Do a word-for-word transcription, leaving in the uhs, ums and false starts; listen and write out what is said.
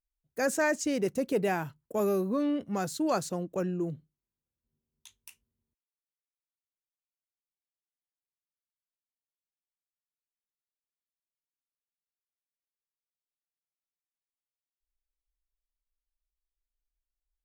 ƙasa ce da take da ƙwararrun masu wasan ƙwallo.